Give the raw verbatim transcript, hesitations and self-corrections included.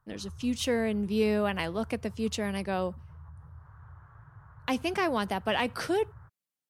there's a future in view, and I look at the future and I go, I think I want that, but I could